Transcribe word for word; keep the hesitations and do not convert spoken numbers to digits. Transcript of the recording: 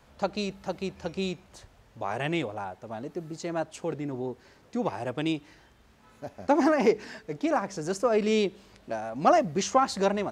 थकित थकित थकित भएर नै होला तपाईँले त्यो विषयमा छोडिदिनु भयो त्यो भएर पनि तपाईँलाई के लाग्छ जस्तो अहिले मलाई विश्वास गर्ने